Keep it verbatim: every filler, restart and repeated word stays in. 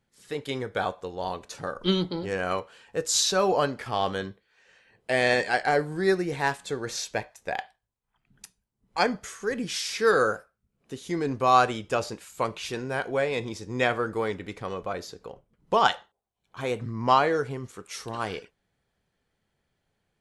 thinking about the long term. Mm-hmm. You know, it's so uncommon, and I, I really have to respect that. I'm pretty sure the human body doesn't function that way, and he's never going to become a bicycle. But I admire him for trying.